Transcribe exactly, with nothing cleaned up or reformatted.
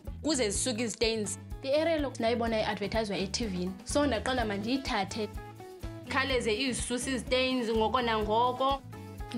kuze zisuke izitains. I-aerial nayibona iadvertiswa e-T V so ndaqala mandiyithathe khawuleze izisusa izitains ngoko nangoko.